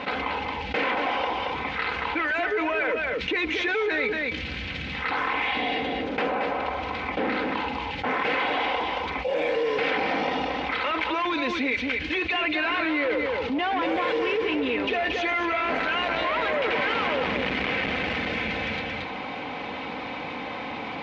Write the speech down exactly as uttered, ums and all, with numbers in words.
They're everywhere! Keep shooting! I'm blowing this heat! You gotta get out of here! No, I'm not leaving you! Get your ass out of here!